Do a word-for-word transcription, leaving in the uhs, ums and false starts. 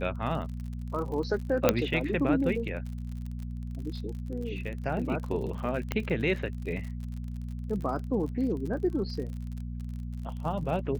हाँ और हो सकता है तो अभिषेक से बात हुई क्या? अभिषेक से शैतानी को हाँ ठीक है ले सकते हैं। तो बात तो होती होगी ना फिर उससे। हाँ बात हो